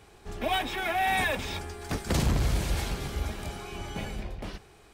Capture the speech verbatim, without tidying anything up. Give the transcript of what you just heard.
Watch your heads!